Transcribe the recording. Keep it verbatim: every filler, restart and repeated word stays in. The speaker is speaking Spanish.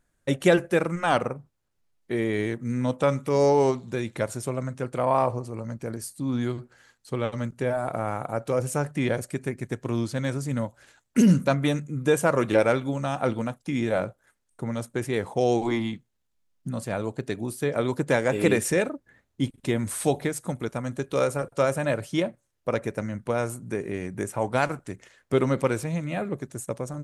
Hay que alternar, eh, no tanto dedicarse solamente al trabajo, solamente al estudio, solamente a, a- a todas esas actividades que te, que te producen eso, sino también desarrollar alguna, alguna actividad como una especie de hobby, no sé, algo que te guste, algo que te haga Sí, crecer y que enfoques completamente toda esa, toda esa energía para que también puedas de- eh, desahogarte. Pero me parece genial lo que te está pasando.